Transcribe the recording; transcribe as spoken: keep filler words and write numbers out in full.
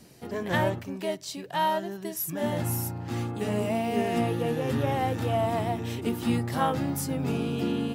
And I can get you out of this mess. Yeah, yeah, yeah, yeah, yeah. If you come to me.